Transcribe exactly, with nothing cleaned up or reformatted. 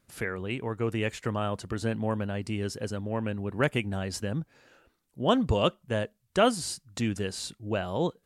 fairly or go the extra mile to present Mormon ideas as a Mormon would recognize them. One book that does do this well